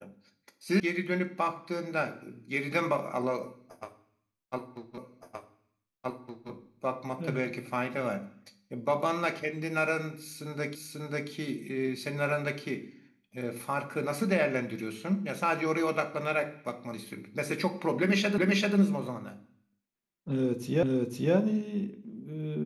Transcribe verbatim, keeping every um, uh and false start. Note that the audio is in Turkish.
Siz geri dönüp baktığında geriden bak, al, al, al, al, bakmakta evet. belki fayda var. E, babanla kendin arasındaki e, senin arandaki e, farkı nasıl değerlendiriyorsun? Ya sadece oraya odaklanarak bakmanı istiyorum. Mesela çok problem yaşadınız, problem yaşadınız mı o zamanlar? Evet, ya, evet yani e,